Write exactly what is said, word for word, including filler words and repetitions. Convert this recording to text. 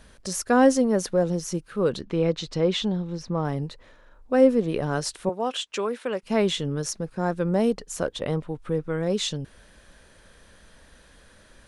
Disguising as well as he could the agitation of his mind, Waverley asked for what joyful occasion Miss Mac Ivor made such ample preparation.